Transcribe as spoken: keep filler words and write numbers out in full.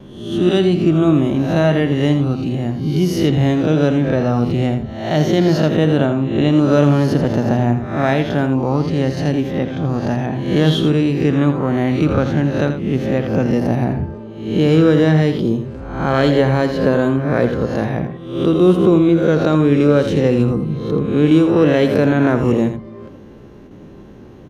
सूर्य की किरणों में इंफ्रारेड रेंज होती है, जिससे भयंकर गर्मी पैदा होती है। ऐसे में सफेद रंग प्लेन को गर्म होने से बचाता है। व्हाइट रंग बहुत ही अच्छा रिफ्लेक्टर होता है। यह सूर्य की किरणों को नब्बे परसेंट तक रिफ्लेक्ट कर देता है। यही वजह है कि हवाई जहाज का रंग व्हाइट होता है। तो दोस्तों, उम्मीद करता हूँ वीडियो अच्छी लगी होगी, तो वीडियो को लाइक करना ना भूलें।